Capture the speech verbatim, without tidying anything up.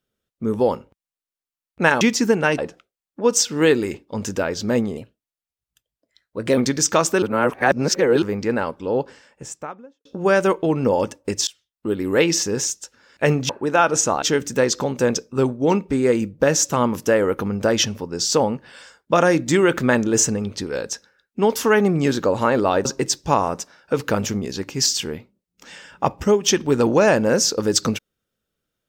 Move on. Now, due to the night, what's really on today's menu? We're going to discuss the of Indian outlaw, establish whether or not it's really racist, and with that aside, of today's content, there won't be a best time of day recommendation for this song, but I do recommend listening to it. Not for any musical highlights, it's part of country music history. Approach it with awareness of its contribution.